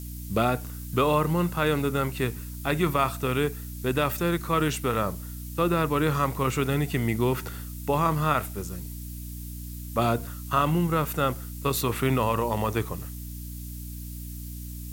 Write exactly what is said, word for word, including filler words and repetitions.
بعد به آرمان پیام دادم که اگه وقت داره به دفتر کارش برم تا درباره همکار شدنی که میگفت با هم حرف بزنیم. بعد حموم رفتم تا سفره نهار رو آماده کنم.